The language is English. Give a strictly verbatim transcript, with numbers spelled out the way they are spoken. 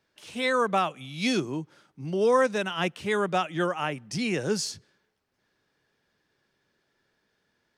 care about you more than I care about your ideas,